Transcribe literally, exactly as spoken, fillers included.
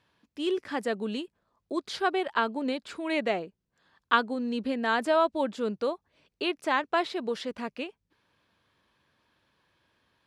তিলখাজাগুলি উৎসবের আগুনে ছুঁড়ে দেয়, আগুন নিভে না যাওয়া পর্যন্ত এর চারপাশে বসে থাকে।